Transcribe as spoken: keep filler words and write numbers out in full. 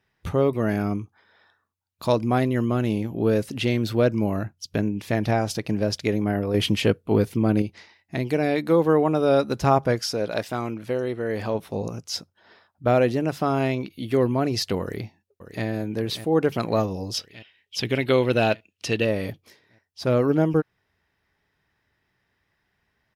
program called Mind Your Money with James Wedmore. It's been fantastic investigating my relationship with money. And I'm going to go over one of the, the topics that I found very, very helpful. It's about identifying your money story. And there's four different levels. So I'm going to go over that today. So remember,